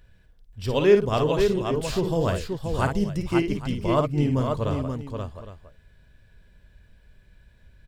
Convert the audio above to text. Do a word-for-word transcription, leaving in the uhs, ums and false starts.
জলের বারোমাসের উৎস হওয়ায় ভাটির দিকে একটি বাঁধ নির্মাণ করা হয়।